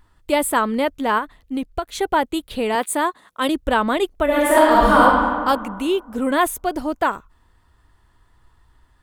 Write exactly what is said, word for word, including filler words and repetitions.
त्या सामन्यातला निःपक्षपाती खेळाचा आणि प्रामाणिकपणाचा अभाव अगदी घृणास्पद होता.